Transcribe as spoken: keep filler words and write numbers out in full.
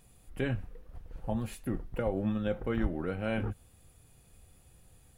Han sturta om ned på jordet her.